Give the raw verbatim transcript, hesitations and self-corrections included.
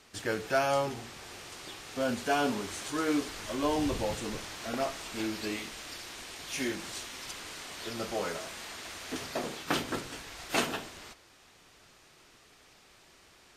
Go down, burns downwards through along the bottom and up through the tubes in the boiler.